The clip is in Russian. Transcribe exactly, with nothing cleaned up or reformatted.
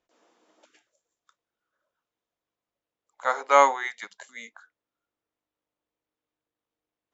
когда выйдет квик